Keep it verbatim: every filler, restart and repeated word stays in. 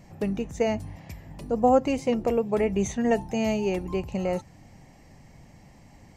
Appendix है, तो बहुत ही सिंपल और बड़े डिसेंट लगते हैं। ये भी देखें लेस